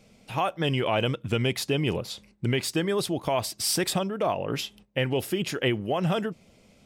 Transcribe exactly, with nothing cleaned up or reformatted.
Hot menu item, the McStimulus. The McStimulus will cost six hundred dollars and will feature a one hundred